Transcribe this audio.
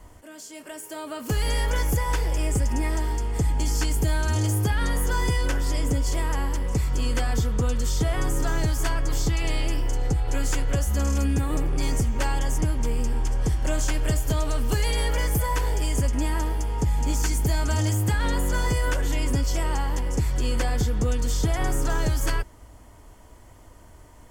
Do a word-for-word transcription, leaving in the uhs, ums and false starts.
Проще простого выбраться из огня, из чистого листа свою жизнь начать, и даже боль в душе свою заглушить. Проще простого, но мне тебя разлюбить. Проще простого выбраться из огня, из чистого листа свою жизнь начать, и даже боль в душе свою заглушить.